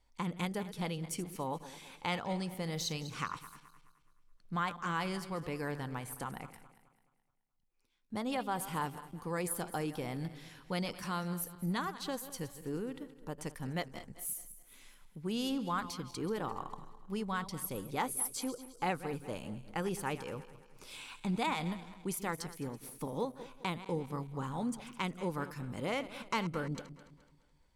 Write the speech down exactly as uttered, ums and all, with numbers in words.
and end up getting too full and only finishing half. My eyes were bigger than my stomach. Many of us have große Augen when it comes not just to food, but to commitments. We want to do it all. We want to say yes to everything. At least I do. And then we start to feel full and overwhelmed and overcommitted and burned